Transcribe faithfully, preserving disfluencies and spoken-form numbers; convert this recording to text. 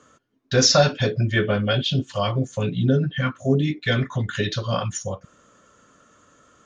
Deshalb hätten wir bei manchen Fragen von Ihnen, Herr Prodi, gern konkretere Antworten.